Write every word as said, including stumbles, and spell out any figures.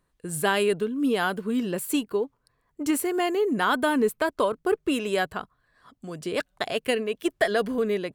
زائد المیعاد ہوئی لسی کو جسے میں نے نادانستہ طور پر پی لیا تھا، مجھے قے کرنے کی طلب ہونے لگی۔